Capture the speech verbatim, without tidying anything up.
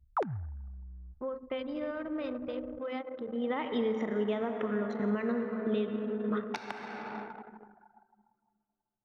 Posteriormente fue adquirida y desarrollada por los hermanos Ledesma.